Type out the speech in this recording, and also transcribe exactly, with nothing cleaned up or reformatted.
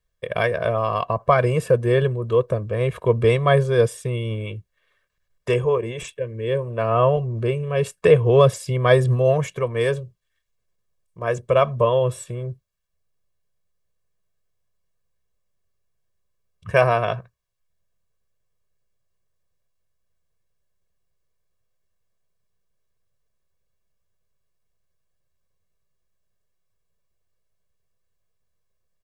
A, a- a aparência dele mudou também, ficou bem mais assim, terrorista mesmo, não, bem mais terror assim, mais monstro mesmo, mais brabão assim.